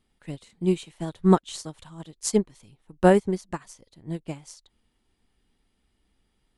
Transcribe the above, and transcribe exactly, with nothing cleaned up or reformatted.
Margaret knew she felt much soft-hearted sympathy for both Miss Bassett and her guest.